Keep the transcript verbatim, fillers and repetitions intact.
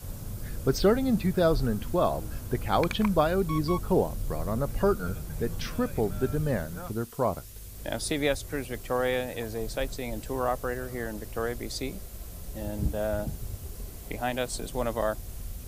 But starting in two thousand twelve, the Cowichan Biodiesel Co-op brought on a partner that tripled the demand for their product. Now, C V S Cruise Victoria is a sightseeing and tour operator here in Victoria, B C, and uh, behind us is one of our